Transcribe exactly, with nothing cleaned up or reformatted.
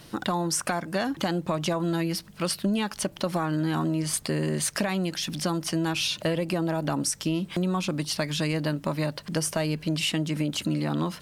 tą skargę. Ten podział no, jest po prostu nieakceptowalny. On jest y, skrajnie krzywdzący nasz region radomski. Nie może być tak, że jeden powiat dostaje pięćdziesiąt dziewięć milionów,